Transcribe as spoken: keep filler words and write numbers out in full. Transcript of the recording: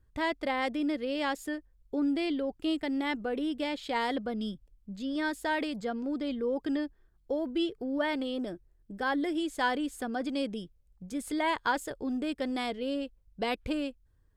उत्थै त्रै दिन रेह् अस उं'दे लोकें कन्नै बड़ी गै शैल बनी जि'यां साढ़े जम्मू दे लोक न ओह् बी उ'ऐ नेह् न गल्ल ही सारी समझने दी जिसलै अस उं'दे कन्नै रेह् बैठे